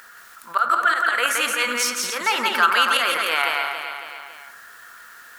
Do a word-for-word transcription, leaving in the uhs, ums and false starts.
வகுப்புல கடைசி பெஞ்ச் என்ன இன்னைக்கு அமைதியா இருக்க?